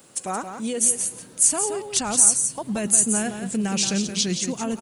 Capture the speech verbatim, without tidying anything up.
jest cały czas obecne w naszym życiu, ale